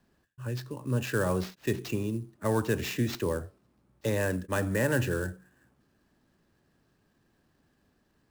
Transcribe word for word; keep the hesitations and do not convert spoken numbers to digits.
high school. I'm not sure. I was fifteen. I worked at a shoe store, and my manager